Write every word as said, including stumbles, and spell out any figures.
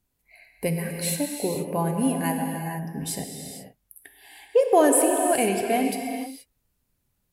به نقش قربانی علاقه‌مند میشه. یه بازی رو اریک بنت